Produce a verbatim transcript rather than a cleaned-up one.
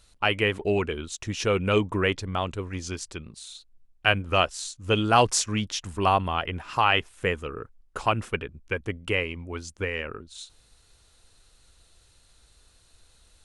I gave orders to show no great amount of resistance, and thus the louts reached Vlamar in high feather, confident that the game was theirs.